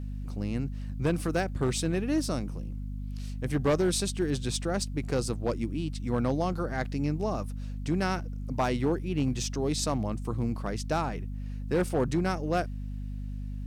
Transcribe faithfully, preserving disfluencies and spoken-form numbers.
clean, then for that person it is unclean. If your brother or sister is distressed because of what you eat, you are no longer acting in love. Do not, by your eating, destroy someone for whom Christ died. Therefore, do not let